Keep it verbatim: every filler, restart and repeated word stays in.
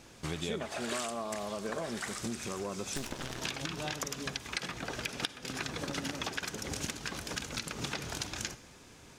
Vediamo. Sì, ma se va la Veronica, quindi ce la guarda su.